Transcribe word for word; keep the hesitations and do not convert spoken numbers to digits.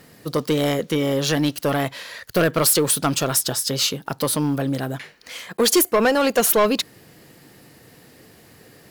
Sú to tie, tie ženy, ktoré, ktoré proste už sú tam čoraz častejšie. A to som veľmi rada. Už ste spomenuli to slovíčko